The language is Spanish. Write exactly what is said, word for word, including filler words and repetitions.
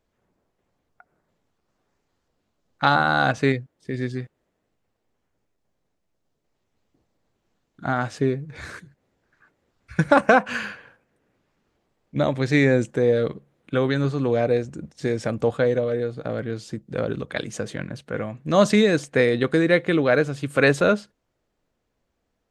Ah, sí, sí, sí, sí. Ah, sí. No, pues sí, este, luego viendo esos lugares, se, se antoja ir a varios, a varios, sit- a varias localizaciones, pero no, sí, este, yo que diría que lugares así fresas.